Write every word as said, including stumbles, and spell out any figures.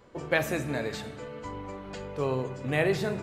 Passage narration. तो narration